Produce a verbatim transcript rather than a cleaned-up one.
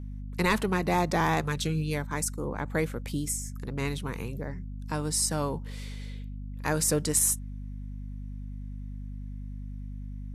And after my dad died, my junior year of high school, I prayed for peace and to manage my anger. I was so, I was so dis.